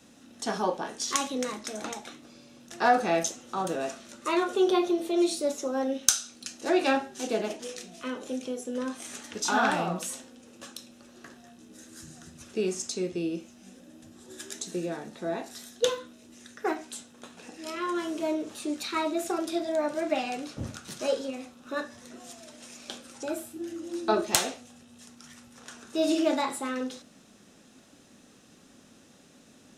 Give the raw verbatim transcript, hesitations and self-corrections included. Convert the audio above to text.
to hole punch. I cannot do it. Okay, I'll do it. I don't think I can finish this one. There we go. I did it. I don't think there's enough. The chimes. Oh. These to the to the yarn, correct? Yeah, correct. Okay. Now I'm going to tie this onto the rubber band right here. Huh? This. Okay. Did you hear that sound?